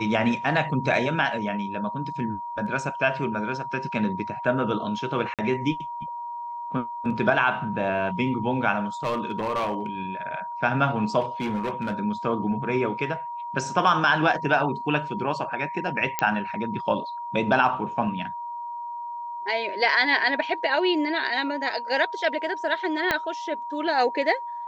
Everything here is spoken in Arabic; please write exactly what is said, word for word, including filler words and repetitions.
يعني انا كنت ايام مع- يعني لما كنت في المدرسه بتاعتي، والمدرسه بتاعتي كانت بتهتم بالانشطه والحاجات دي، كنت بلعب بينج بونج على مستوى الاداره والفهمه، ونصفي ونروح مد- مستوى الجمهوريه وكده. بس طبعا مع الوقت بقى ودخولك في دراسه وحاجات كده، بعدت عن الحاجات دي خالص، بقيت بلعب فور فن يعني. ايوه، لا انا انا بحب قوي ان انا انا ما جربتش قبل كده بصراحه ان انا اخش بطوله او كده.